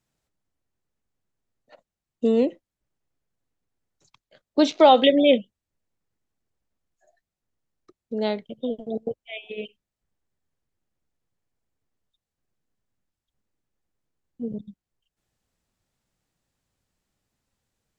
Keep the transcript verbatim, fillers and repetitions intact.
हम्म। कुछ प्रॉब्लम नहीं। लड़के तो होने चाहिए। हम्म।